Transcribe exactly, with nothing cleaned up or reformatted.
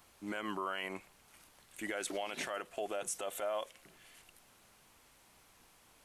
membrane. If you guys want to try to pull that stuff out,